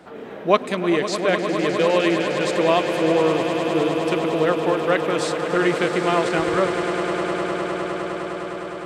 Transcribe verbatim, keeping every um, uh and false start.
What can we expect in the ability to just go out for the typical airport breakfast thirty, fifty miles down the road?